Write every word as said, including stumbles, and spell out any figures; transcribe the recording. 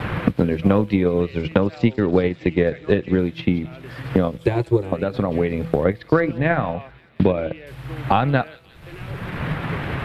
And there's no deals, there's no secret way to get it really cheap. You know, that's what I, that's what I'm waiting for. It's great now, but I'm not